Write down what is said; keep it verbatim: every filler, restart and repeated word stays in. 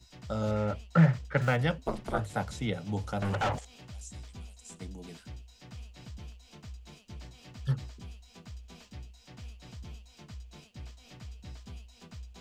Eee, kenanya per transaksi ya, bukan seribu gitu.